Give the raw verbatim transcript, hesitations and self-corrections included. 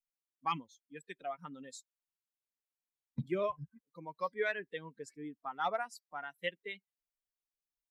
Vamos, yo estoy trabajando en eso. Yo, como copywriter, tengo que escribir palabras para hacerte